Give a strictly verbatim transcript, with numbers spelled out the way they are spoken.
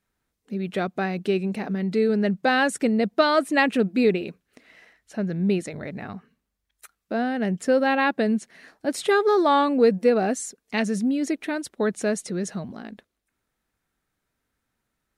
Maybe drop by a gig in Kathmandu and then bask in Nepal's natural beauty. Sounds amazing right now. But until that happens, let's travel along with Divas as his music transports us to his homeland.